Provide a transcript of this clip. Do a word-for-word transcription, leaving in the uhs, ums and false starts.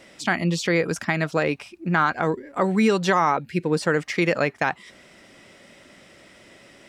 restaurant industry, it was kind of like not a, a real job. People would sort of treat it like that.